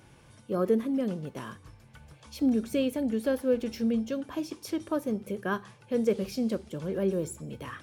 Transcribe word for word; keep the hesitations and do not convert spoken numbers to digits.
팔십일 명입니다. 십육 세 이상 뉴사우스웨일즈 주민 중 팔십칠 퍼센트가 현재 백신 접종을 완료했습니다.